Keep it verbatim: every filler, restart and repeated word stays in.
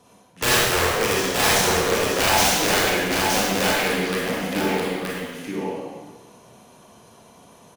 Therefore, it is possible that the vast reactor not only fuel.